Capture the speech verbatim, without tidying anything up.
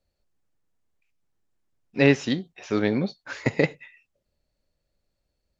Eh, sí, esos mismos.